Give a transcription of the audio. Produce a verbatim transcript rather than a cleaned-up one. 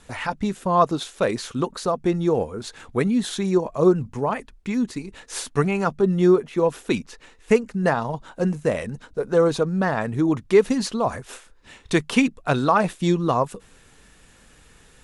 A happy father's face looks up in yours when you see your own bright beauty springing up anew at your feet. Think now and then that there is a man who would give his life to keep a life you love